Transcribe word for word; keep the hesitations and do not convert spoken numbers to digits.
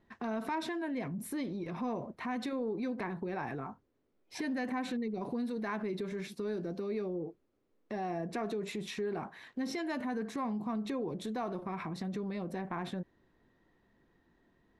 呃，发生了两次以后，他就又改回来了。现在他是那个荤素搭配，就是所有的都又呃照旧去吃了。那现在他的状况，就我知道的话，好像就没有再发生。